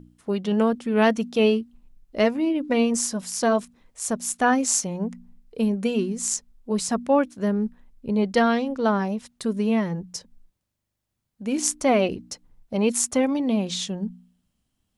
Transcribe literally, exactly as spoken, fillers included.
if we do not eradicate every remains of self-subsisting in these, we support them in a dying life to the end. This state and its termination